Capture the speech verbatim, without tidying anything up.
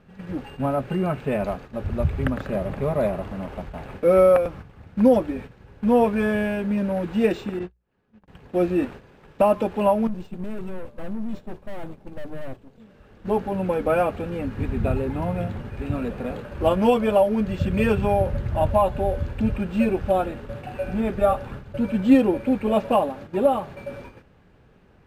Ma la prima sera, la, la prima sera, che ora era quando ho attaccato? Uh, nove, nove meno dieci, così. Stato până la undici e mezzo, dar non visto cani când l-am lavorato. Dopo non mai baiato niente. Quindi dalle nove fino alle tre? La nove, la undici e mezzo ha fatto tutto il giro, fare nebbia, tutto il giro, tutto la stalla, di là.